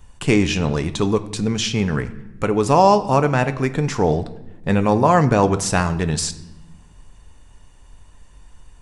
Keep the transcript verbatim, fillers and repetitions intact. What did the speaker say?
occasionally to look to the machinery, but it was all automatically controlled, and an alarm bell would sound in his